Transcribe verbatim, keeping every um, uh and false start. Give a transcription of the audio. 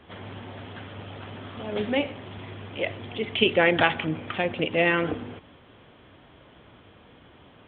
Bear with me. Yeah, just keep going back and poking it down.